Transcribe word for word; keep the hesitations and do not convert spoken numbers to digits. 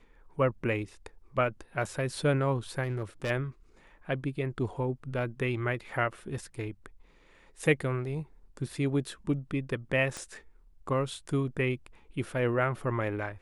were placed, but as I saw no sign of them, I began to hope that they might have escaped. Secondly, to see which would be the best course to take if I ran for my life.